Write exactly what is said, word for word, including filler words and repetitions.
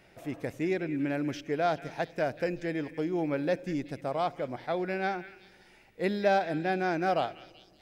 في كثير من المشكلات حتى تنجلي القيوم التي تتراكم حولنا، إلا أننا نرى